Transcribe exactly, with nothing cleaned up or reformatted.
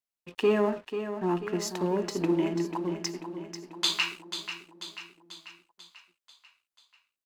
kewa na Wakristo wote duniani kote.